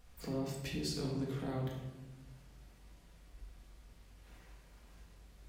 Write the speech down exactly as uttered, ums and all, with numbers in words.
Love peers over the crowd.